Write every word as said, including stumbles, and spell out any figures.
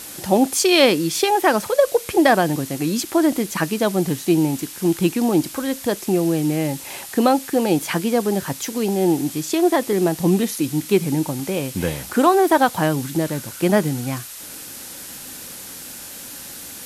덩치의 이 시행사가 손에 꼽힌다라는 거잖아요. 그러니까 이십 퍼센트 자기 자본 될 수 있는 이제 그럼 대규모 이제 프로젝트 같은 경우에는 그만큼의 자기 자본을 갖추고 있는 이제 시행사들만 덤빌 수 있게 되는 건데 네. 그런 회사가 과연 우리나라에 몇 개나 되느냐?